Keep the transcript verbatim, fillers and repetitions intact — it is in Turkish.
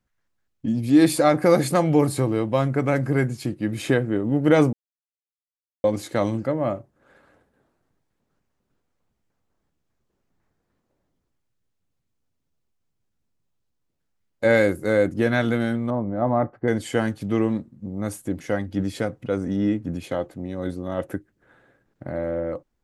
Bir işte arkadaştan borç alıyor. Bankadan kredi çekiyor. Bir şey yapıyor. Bu biraz alışkanlık ama. Evet, evet, genelde memnun olmuyor ama artık hani şu anki durum nasıl diyeyim, şu an gidişat biraz iyi, gidişatım iyi, o yüzden artık